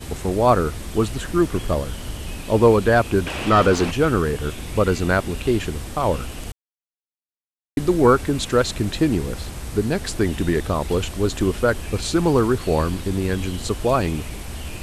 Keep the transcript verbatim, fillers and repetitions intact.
for water was the screw propeller, although adapted not as a generator, but as an application of power. With the work and stress continuous, the next thing to be accomplished was to effect a similar reform in the engine supplying